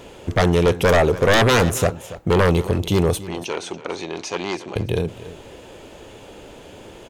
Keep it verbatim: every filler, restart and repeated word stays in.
La campagna elettorale però avanza, Meloni continua a spingere sul presidenzialismo